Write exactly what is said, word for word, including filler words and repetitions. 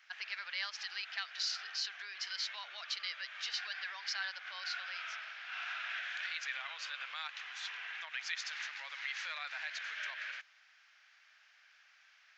I think everybody else did. Lee Camp just sort of drew it to the spot watching it, but just went the wrong side of the post for Leeds. Easy that, wasn't it? The marking was non-existent from Rotherham. You feel like the heads could drop.